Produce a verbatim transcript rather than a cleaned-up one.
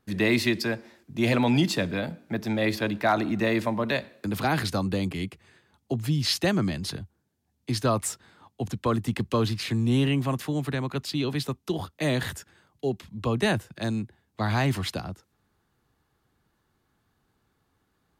V V D zitten die helemaal niets hebben met de meest radicale ideeën van Baudet. En de vraag is dan, denk ik, op wie stemmen mensen? Is dat op de politieke positionering van het Forum voor Democratie, of is dat toch echt op Baudet en waar hij voor staat?